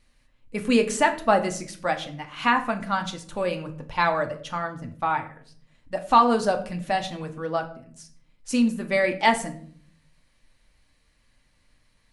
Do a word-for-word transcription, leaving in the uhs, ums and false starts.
If we accept by this expression that half-unconscious toying with the power that charms and fires, that follows up confession with reluctance, seems the very essence